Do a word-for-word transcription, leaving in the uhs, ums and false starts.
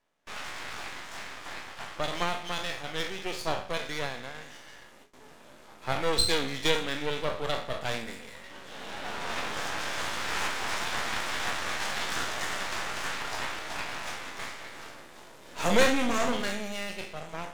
परमात्मा ने हमें भी जो सॉफ्टवेयर दिया है ना, हमें उसके यूजर मैनुअल का पूरा पता ही नहीं है। हमें भी मालूम नहीं है कि परमात्मा